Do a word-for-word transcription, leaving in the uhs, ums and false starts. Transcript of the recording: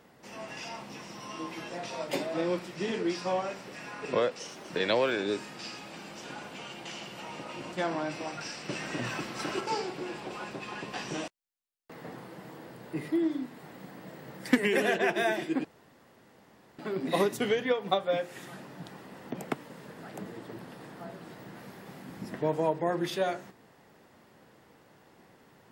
Then what you did, retard? What? They know what it is. Camera implant. Oh, it's a video, my bad. It's Above All Barbershop.